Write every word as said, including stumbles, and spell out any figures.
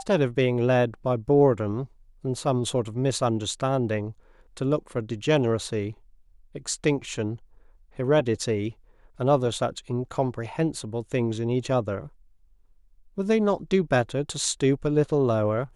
instead of being led by boredom and some sort of misunderstanding to look for degeneracy, extinction, heredity, and other such incomprehensible things in each other, would they not do better to stoop a little lower